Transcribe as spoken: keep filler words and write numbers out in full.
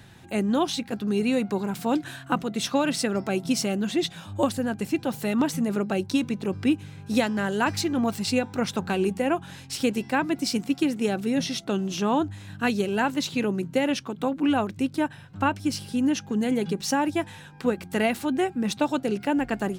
ενός εκατομμυρίου υπογραφών από τις χώρες της Ευρωπαϊκής Ένωσης, ώστε να τεθεί το θέμα στην Ευρωπαϊκή Επιτροπή για να αλλάξει νομοθεσία προς το καλύτερο σχετικά με τις συνθήκες διαβίωσης των ζώων, αγελάδες, χειρομητέρες, κοτόπουλα, ορτίκια, πάπιες, χήνες, κουνέλια και ψάρια που εκτρέφονται με στόχο τελικά να καταργηθούν